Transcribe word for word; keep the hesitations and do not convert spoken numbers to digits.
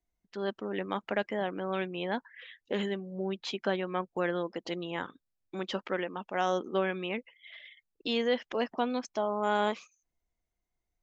Tuve problemas para quedarme dormida. Desde muy chica yo me acuerdo que tenía muchos problemas para dormir. Y después cuando estaba